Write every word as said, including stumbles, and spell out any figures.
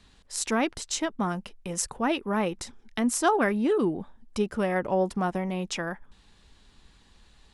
Striped Chipmunk is quite right, and so are you, declared Old Mother Nature.